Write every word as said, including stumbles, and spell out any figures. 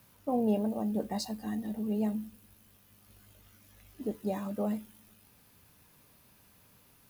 พรุ่งนี้มันวันหยุดราชการเธอรู้หรือยัง หยุดยาวด้วย